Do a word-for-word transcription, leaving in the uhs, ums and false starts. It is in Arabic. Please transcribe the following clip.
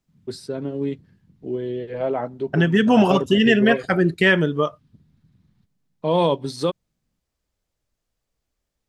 والثانوي. وهل يعني عندكم بيبقوا حرب مغطيين المنحة تجارة؟ بالكامل بقى؟ اه بالظبط.